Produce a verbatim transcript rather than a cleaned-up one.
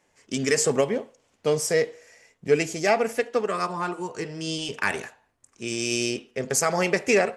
ingreso propio. Entonces yo le dije, ya, perfecto, pero hagamos algo en mi área. Y empezamos a investigar